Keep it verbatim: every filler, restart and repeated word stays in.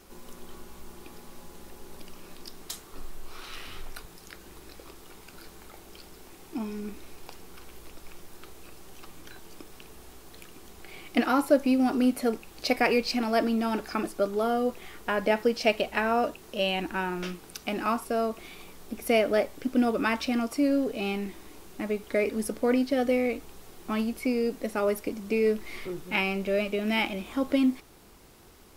Um, and also, if you want me to check out your channel, let me know in the comments below. I'll definitely check it out. And um, and also, like I said, let people know about my channel too. And that'd be great. We support each other on YouTube. It's always good to do. Mm-hmm. I enjoy doing that and helping.